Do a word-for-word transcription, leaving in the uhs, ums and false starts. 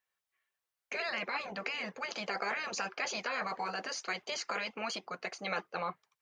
Küll ei paindu keel puldi taga rõõmsalt käsi taeva poole tõstvaid diskoritmuusikuteks nimetama.